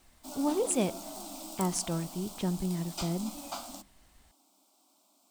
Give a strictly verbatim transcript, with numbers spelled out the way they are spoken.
"What is it?" asked Dorothy, jumping out of bed.